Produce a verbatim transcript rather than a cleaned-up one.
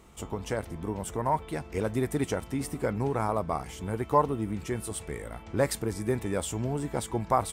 Concerti Bruno Sconocchia e la direttrice artistica Noura Alabash nel ricordo di Vincenzo Spera, l'ex presidente di Assumusica scomparso